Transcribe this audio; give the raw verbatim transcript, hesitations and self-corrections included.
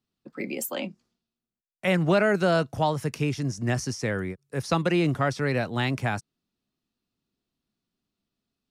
previously. And what are the qualifications necessary? If somebody incarcerated at Lancaster